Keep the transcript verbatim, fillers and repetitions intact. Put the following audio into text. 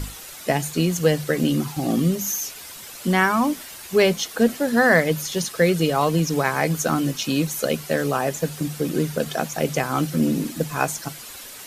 besties with Brittany Mahomes now, which good for her. It's just crazy. All these wags on the Chiefs, like their lives have completely flipped upside down from the past